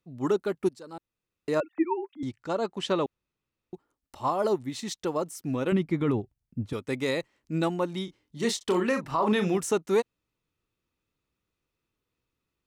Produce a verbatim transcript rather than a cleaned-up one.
ಬುಡಕಟ್ಟು ಜನಾಂಗದವ್ರ್ ತಯಾರ್ಸಿರೋ ಈ ಕರಕುಶಲ ವಸ್ತುಗಳು ಭಾಳ ವಿಶಿಷ್ಟವಾದ್ ಸ್ಮರಣಿಕೆಗಳು, ಜೊತೆಗೆ ನಮ್ಮಲ್ಲಿ ಎಷ್ಟೊಳ್ಳೆ ಭಾವ್ನೆ ಮೂಡ್ಸತ್ವೆ.